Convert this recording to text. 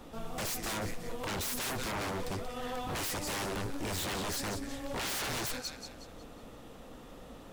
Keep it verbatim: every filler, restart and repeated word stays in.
estar constantemente visitando e esvaziando as